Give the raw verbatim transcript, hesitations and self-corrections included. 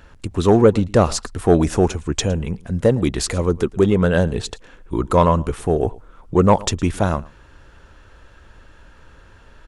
It was already dusk before we thought of returning, and then we discovered that William and Ernest, who had gone on before, were not to be found.